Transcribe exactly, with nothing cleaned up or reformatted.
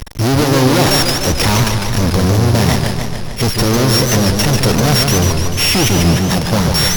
You will arrest the Count and bring him back. If there is an attempted rescue, shoot him at once.